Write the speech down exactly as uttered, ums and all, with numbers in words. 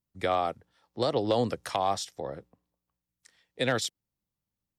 God, let alone the cost for it. In our